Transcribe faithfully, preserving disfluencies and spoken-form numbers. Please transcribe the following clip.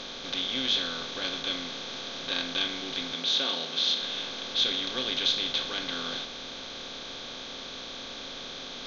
the user rather than, than them moving themselves. So you really just need to render